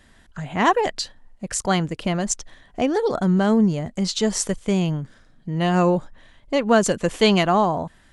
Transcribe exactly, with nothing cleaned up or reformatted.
"I have it!" exclaimed the chemist. "A little ammonia is just the thing." No, it wasn't the thing at all.